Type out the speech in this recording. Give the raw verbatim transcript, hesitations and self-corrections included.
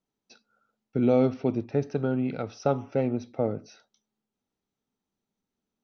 below for the testimony of some famous poets.